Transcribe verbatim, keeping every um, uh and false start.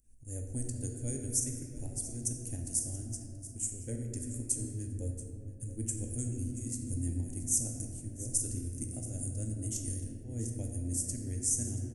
They appointed a code of secret passwords and countersigns which were very difficult to remember and which were only used when they might excite the curiosity of the other and uninitiated boys by their mysterious sound.